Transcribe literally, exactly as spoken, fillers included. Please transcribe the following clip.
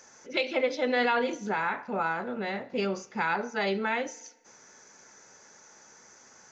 sem querer generalizar, claro, né? Tem os casos aí, mas